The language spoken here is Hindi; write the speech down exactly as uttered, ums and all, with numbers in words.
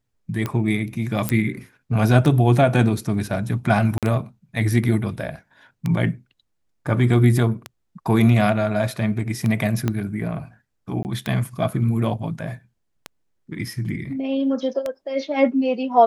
देखोगे कि काफी मजा तो बहुत आता है दोस्तों के साथ जब प्लान पूरा एग्जीक्यूट होता है। बट कभी कभी जब कोई नहीं आ रहा, लास्ट टाइम पे किसी ने कैंसिल कर दिया, तो उस टाइम काफी मूड ऑफ होता है, तो इसीलिए। नहीं, मुझे तो लगता है शायद मेरी